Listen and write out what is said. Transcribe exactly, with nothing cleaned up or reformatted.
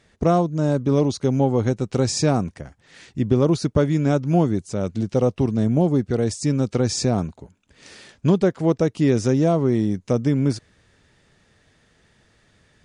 Праўдная беларуская мова — гэта трасянка, і беларусы павінны адмовіцца ад літаратурнай мовы і перайсці на трасянку. Ну так вот такія заявы, і тады мы